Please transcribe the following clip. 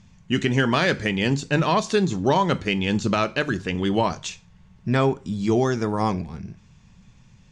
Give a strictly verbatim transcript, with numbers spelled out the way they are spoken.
You can hear my opinions and Austin's wrong opinions about everything we watch. No, you're the wrong one.